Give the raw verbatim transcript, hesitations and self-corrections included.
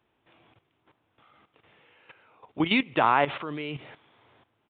Will you die for me?